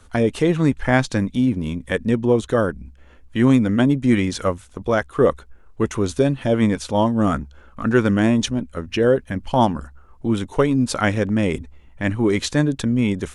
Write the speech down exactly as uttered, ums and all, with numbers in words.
I occasionally passed an evening at Niblo's garden, viewing the many beauties of the Black Crook, which was then having its long run, under the management of Jarrett and Palmer, whose acquaintance I had made, and who extended to me the